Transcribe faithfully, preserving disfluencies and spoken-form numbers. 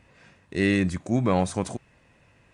Et du coup, bah, on se retrouve